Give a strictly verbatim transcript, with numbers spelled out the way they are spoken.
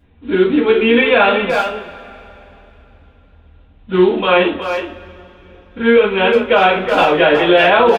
ดูพี่วันนี้หรือยังรู้ไหมเรื่องนั้นกลายเป็นข่าวใหญ่ไปแล้ว